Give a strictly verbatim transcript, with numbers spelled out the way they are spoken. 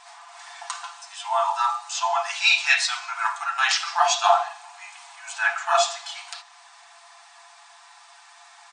These oiled up, so when the heat hits them, we're going to put a nice crust on it. We use that crust to keep